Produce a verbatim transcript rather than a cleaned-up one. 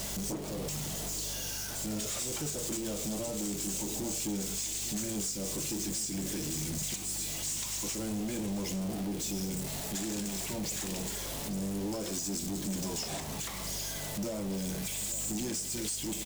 Вот это приятно радует, в упаковке имеется пакетик с силикоидом. По крайней мере, можно быть уверенным в том, что влаги здесь быть не должно. Далее есть структура.